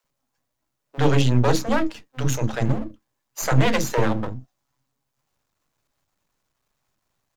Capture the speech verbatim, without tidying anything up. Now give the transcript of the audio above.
D'origine bosniaque, d'où son prénom, sa mère est serbe.